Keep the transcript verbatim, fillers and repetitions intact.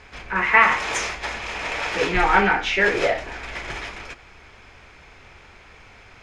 a hat. But you know, I'm not sure yet.